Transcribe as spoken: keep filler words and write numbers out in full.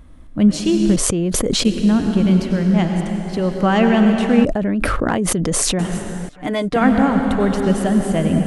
When she perceives that she cannot get into her nest, she will fly around the tree uttering cries of distress, and then dart off towards the sun setting.